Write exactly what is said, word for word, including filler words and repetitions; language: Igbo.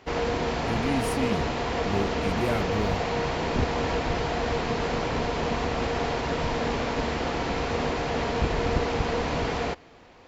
iri isii bụ iri abụọ.